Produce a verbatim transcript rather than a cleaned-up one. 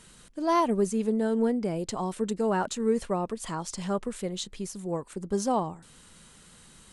The latter was even known one day to offer to go out to Ruth Roberts' house to help her finish a piece of work for the bazaar.